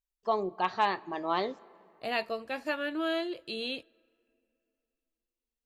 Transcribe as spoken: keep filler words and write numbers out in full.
¿Con caja manual? Era con caja manual y